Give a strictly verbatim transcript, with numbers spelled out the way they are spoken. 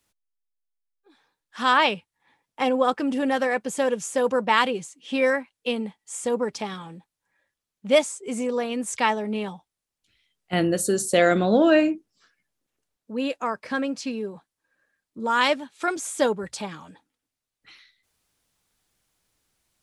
Hi, and welcome to another episode of Sober Baddies here in Sobertown. This is Elaine Schuyler Neal. And this is Sarah Malloy. We are coming to you live from Sobertown.